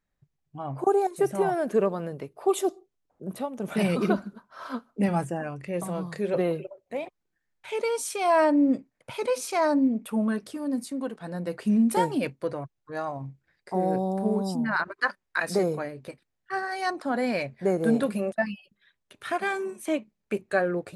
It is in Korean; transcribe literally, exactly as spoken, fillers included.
아, 코리안 그래서, 쇼트는 들어봤는데, 코숏 처음 들어봐요. 네, 이름, 네, 맞아요. 그래서, 어, 그러, 네. 그런데, 페르시안, 페르시안 종을 키우는 친구를 봤는데 굉장히 네. 예쁘더라고요. 그, 보시면 어, 아마 딱 아실 네. 거예요. 이렇게 하얀 털에 눈도 네네. 굉장히 이렇게 파란색 빛깔로